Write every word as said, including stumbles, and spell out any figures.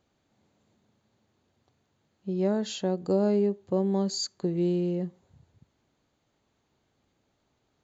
я шагаю по москве